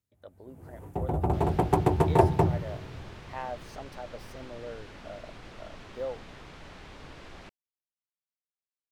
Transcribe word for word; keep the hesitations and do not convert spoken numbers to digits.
the blueprint for the home is to try to have some type of similar uh, uh, built